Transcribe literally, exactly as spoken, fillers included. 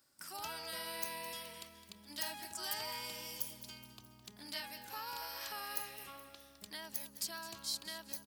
corner and every glade and every part never touched, never